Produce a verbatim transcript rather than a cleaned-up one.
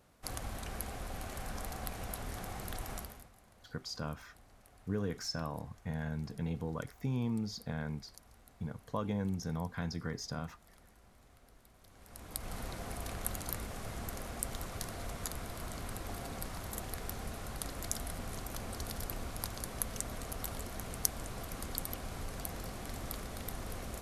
script stuff really excel and enable like themes and, you know, plugins and all kinds of great stuff.